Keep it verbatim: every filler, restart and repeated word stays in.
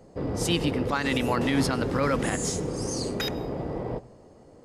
See if you can find any more news on the Protopets.